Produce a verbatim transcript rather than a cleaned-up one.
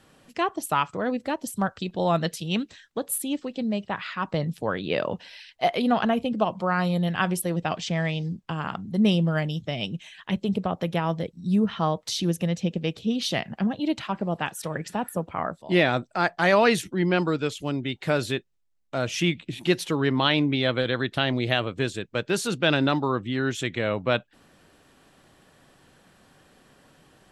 We've got the software, we've got the smart people on the team. Let's see if we can make that happen for you. Uh, you know, and I think about Brian, and obviously without sharing um, the name or anything, I think about the gal that you helped. She was going to take a vacation. I want you to talk about that story because that's so powerful. Yeah. I, I always remember this one because it, uh, she gets to remind me of it every time we have a visit, but this has been a number of years ago, but